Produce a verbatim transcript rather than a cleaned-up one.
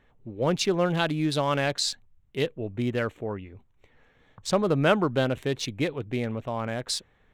Once you learn how to use OnX, it will be there for you. Some of the member benefits you get with being with OnX: